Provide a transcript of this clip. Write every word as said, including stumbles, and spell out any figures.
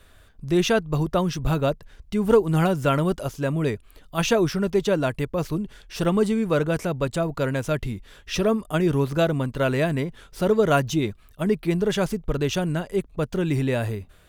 देशात बहुतांश भागात तीव्र उन्हाळा जाणवत असल्यामुळे अशा उष्णतेच्या लाटेपासून श्रमजीवी वर्गाचा बचाव करण्यासाठी श्रम आणि रोजगार मंत्रालयाने सर्व राज्ये आणि केंद्रशासित प्रदेशांना एक पत्र लिहिले आहे.